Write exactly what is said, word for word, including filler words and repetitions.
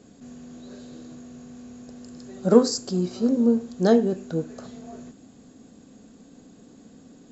русские фильмы на ютуб